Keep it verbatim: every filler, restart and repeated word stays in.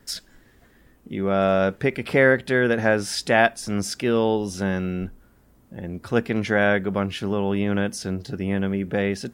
You uh, pick a character that has stats and skills and and click and drag a bunch of little units into the enemy base. It,